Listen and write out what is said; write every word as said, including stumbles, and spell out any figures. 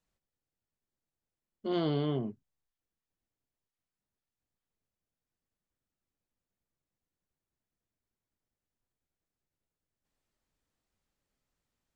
응, 응.